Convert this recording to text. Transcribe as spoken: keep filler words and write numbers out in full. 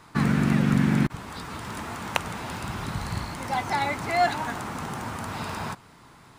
You got tired too?